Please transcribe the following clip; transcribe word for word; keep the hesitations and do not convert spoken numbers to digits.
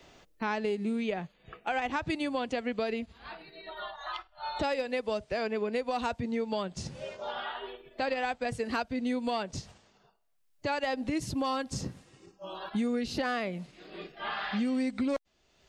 Hallelujah. All right, happy new month, everybody. Happy new month. Tell your neighbor, tell your neighbor, neighbor, happy new month. Tell the other person, happy new month. Tell them this month, you will shine. You will glow.